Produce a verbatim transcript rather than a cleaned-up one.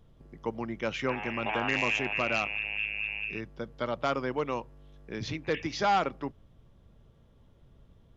comunicación que mantenemos es para eh, tratar de, bueno, eh, sintetizar tu